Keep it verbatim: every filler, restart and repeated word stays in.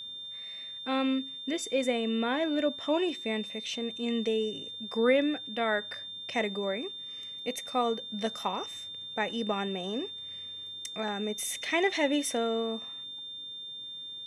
Um, this is a My Little Pony fanfiction in the grim dark category. It's called The Cough by Ebon Main. Um, it's kind of heavy, so